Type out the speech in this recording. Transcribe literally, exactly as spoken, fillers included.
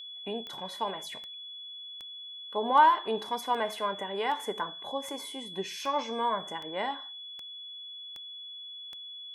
une transformation. Pour moi, une transformation intérieure, c'est un processus de changement intérieur